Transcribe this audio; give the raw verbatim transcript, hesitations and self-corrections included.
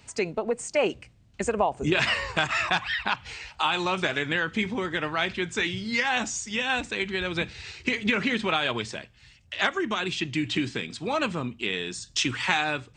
but with steak instead of all foods. Yeah, I love that. And there are people who are going to write you and say, yes, yes, Adrienne, that was it. Here, you know, here's what I always say. Everybody should do two things. One of them is to have